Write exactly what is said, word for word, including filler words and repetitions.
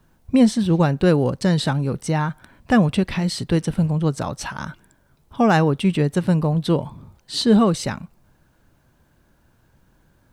面试主管对我赞赏有加，但我却开始对这份工作找茬。后来我拒绝这份工作，事后想